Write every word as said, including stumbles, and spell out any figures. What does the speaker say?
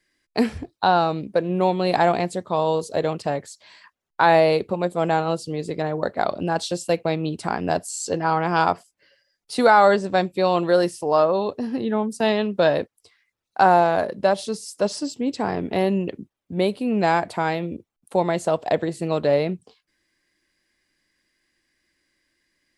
um, but normally I don't answer calls. I don't text. I put my phone down and listen to music and I work out. And that's just like my me time. That's an hour and a half, two hours if I'm feeling really slow, you know what I'm saying? But uh, that's just, that's just me time. And making that time for myself every single day